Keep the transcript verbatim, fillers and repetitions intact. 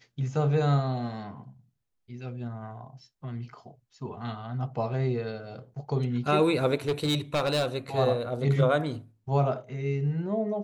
Ils avaient un, ils avaient un, c'est pas un micro, c'est un, un appareil euh, pour Ah communiquer. oui, avec lequel ils parlaient avec, euh, Voilà. Et avec leur du, ami. voilà. Et non, non,